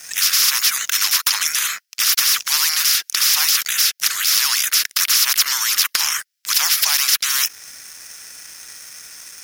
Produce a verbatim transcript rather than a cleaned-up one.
It is essential in overcoming them is this willingness, decisiveness, and resilience that sets Marines apart. With our fighting spirit,